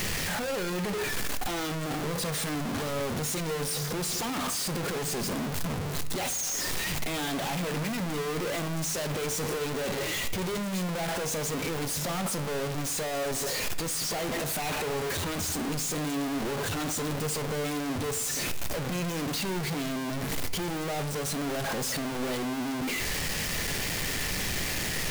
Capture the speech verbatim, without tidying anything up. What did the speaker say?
heard, um, what's our friend, uh, the singer's response to the criticism. Yes. And I heard him interviewed, and he said basically that he didn't mean reckless as an irresponsible. He says, despite the fact that we're constantly sinning, we're constantly disobeying, disobedient to him, he loves us in a reckless kind of way.